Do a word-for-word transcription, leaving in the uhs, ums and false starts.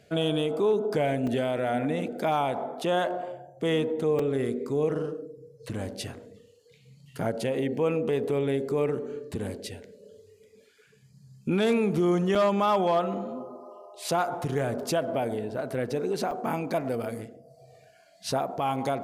niku ganjarane kacek pitulikur derajat. Kacekipun pitulikur derajat. Ning donya mawon sak derajat Pak nggih. Sak derajat iku sak pangkat lho Pak nggih. Sak pangkat